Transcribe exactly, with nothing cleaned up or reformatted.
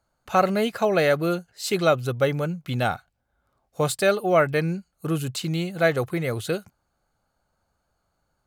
फारनै खावलायाबो सिग्लाबजोब्बायमोन बिना, हस्टेल अवार्डेन रुजुथिनि रायदावफैनायावसो।